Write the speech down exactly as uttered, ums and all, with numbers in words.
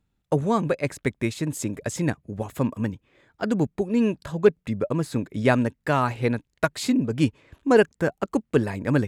ꯑꯋꯥꯡꯕ ꯑꯦꯛꯁꯄꯦꯛꯇꯦꯁꯟꯁꯤꯡ ꯑꯁꯤꯅ ꯋꯥꯐꯝ ꯑꯃꯅꯤ, ꯑꯗꯨꯕꯨ ꯄꯨꯛꯅꯤꯡ ꯊꯧꯒꯠꯄꯤꯕ ꯑꯃꯁꯨꯡ ꯌꯥꯝꯅ ꯀꯥ ꯍꯦꯟꯅ ꯇꯛꯁꯤꯟꯕꯒꯤ ꯃꯔꯛꯇ ꯑꯀꯨꯞꯄ ꯂꯥꯏꯟ ꯑꯃ ꯂꯩ꯫